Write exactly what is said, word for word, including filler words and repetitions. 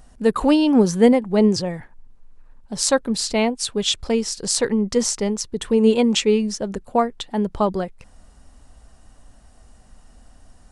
The Queen was then at Windsor, a circumstance which placed a certain distance between the intrigues of the court and the public.